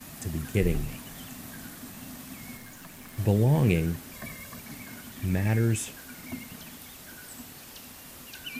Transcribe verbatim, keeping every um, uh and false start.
to be kidding me. Belonging matters